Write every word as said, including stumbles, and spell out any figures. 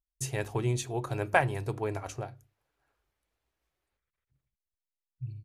钱投进去，我可能半年都不会拿出来。嗯